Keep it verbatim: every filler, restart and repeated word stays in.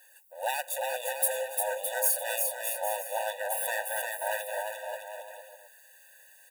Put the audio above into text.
Watch on YouTube for listeners or for your family.